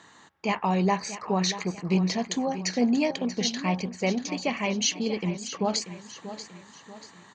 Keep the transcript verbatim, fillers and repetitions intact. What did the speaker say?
Der Eulach Squash Club Winterthur trainiert und bestreitet sämtliche Heimspiele im Squash.